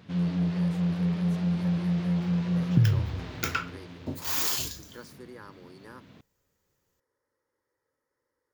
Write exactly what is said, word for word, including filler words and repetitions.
Ci trasferiamo in app.